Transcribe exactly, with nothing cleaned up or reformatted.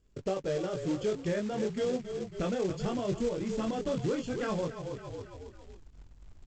તા પહેલા સૂચક કેમ ન મૂક્યો? તમે ઓછામાં ઓછું અરીસામાં તો જોઈ શક્યા હોત.